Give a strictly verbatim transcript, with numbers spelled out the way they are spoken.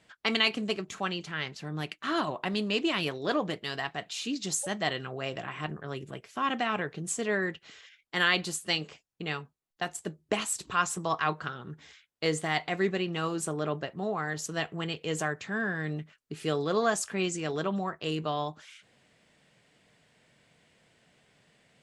I mean, I can think of twenty times where I'm like, oh, I mean, maybe I a little bit know that, but she just said that in a way that I hadn't really like thought about or considered. And I just think, you know, that's the best possible outcome, is that everybody knows a little bit more, so that when it is our turn, we feel a little less crazy, a little more able.